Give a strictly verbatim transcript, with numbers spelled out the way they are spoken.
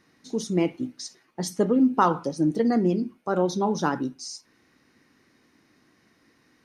cosmètics, establint pautes d'entrenament per als nous hàbits.